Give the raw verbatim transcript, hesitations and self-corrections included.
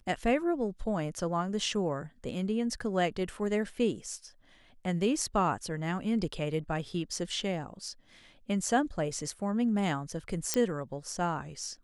At favorable points along the shore, the Indians collected for their feasts, and these spots are now indicated by heaps of shells, in some places forming mounds of considerable size.